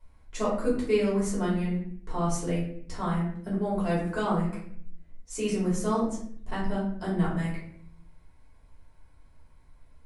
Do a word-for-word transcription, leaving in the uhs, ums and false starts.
Chop cooked veal with some onion, parsley, thyme and one clove of garlic. Season with salt, pepper and nutmeg.